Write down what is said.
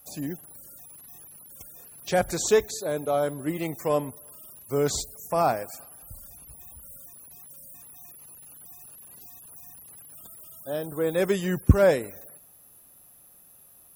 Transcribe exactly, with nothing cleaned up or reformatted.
Matthew chapter six, and I'm reading from verse five. And whenever you pray,